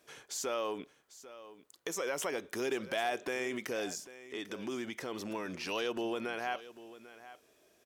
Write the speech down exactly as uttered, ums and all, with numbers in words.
So, so it's like that's like a good and bad thing because it, the movie becomes more enjoyable when that happens.